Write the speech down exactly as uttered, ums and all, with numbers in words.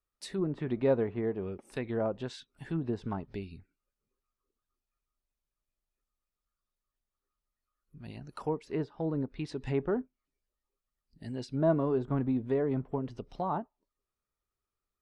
two and two together here to figure out just who this might be. Man, the corpse is holding a piece of paper, and this memo is going to be very important to the plot.